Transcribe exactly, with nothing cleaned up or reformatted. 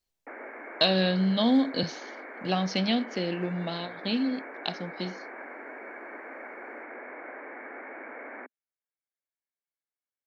Euh, non, euh, l'enseignante, c'est le mari à son fils.